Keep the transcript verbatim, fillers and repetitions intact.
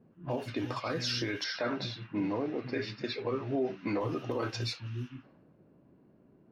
Auf dem Preisschild stand neunundsechzig Euro neunundneunzig.